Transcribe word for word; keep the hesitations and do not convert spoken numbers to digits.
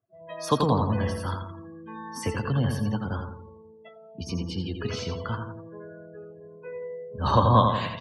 外は雨だしさ、せっかくの休みだから一日ゆっくりしよっか。おお、